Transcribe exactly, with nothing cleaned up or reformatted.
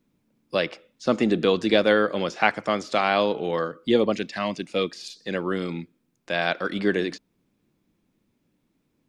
like something to build together, almost hackathon style, or you have a bunch of talented folks in a room that are eager to